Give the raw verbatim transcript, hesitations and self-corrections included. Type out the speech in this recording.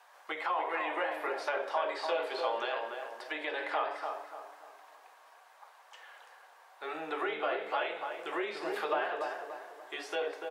We can't really reference that tiny surface on there to begin a cut. And the rebate plane, the reason for that is that